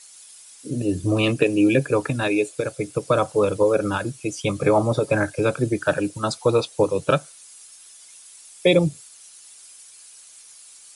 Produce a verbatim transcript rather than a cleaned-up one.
Es muy entendible, creo que nadie es perfecto para poder gobernar y que siempre vamos a tener que sacrificar algunas cosas por otras, pero